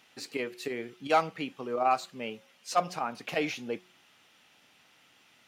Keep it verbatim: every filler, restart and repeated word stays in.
give to young people who ask me sometimes, occasionally,